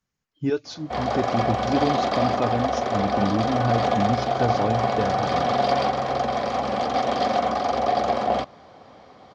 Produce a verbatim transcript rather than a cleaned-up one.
Hierzu bietet die Regierungskonferenz eine Gelegenheit, die nicht versäumt werden darf.